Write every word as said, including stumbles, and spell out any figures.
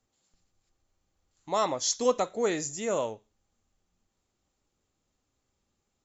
мама что такое сделал